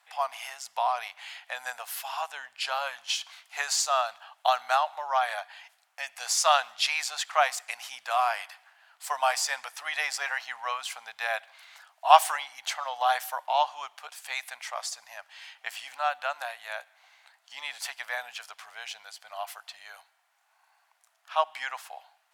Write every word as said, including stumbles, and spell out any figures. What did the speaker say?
upon his body. And then the Father judged his Son on Mount Moriah, the Son, Jesus Christ, and he died for my sin. But three days later, he rose from the dead, offering eternal life for all who would put faith and trust in him. If you've not done that yet, you need to take advantage of the provision that's been offered to you. How beautiful